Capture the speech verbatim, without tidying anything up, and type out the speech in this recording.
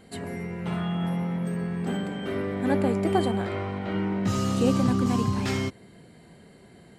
あなた言ってたじゃない。消えてなくなりたい。